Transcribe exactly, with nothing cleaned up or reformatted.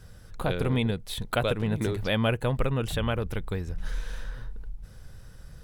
quatro uh, minutos. quatro minutos. minutos. É Marcão para não lhe chamar outra coisa.